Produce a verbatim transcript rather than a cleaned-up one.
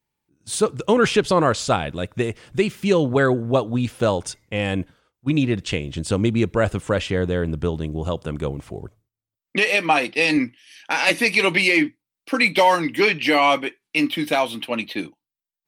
so the ownership's on our side. Like they, they feel where what we felt, and we needed a change. And so maybe a breath of fresh air there in the building will help them going forward. It might. And I think it'll be a pretty darn good job in two thousand twenty-two.